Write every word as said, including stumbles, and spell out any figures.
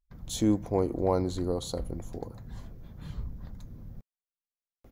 two point one zero seven four.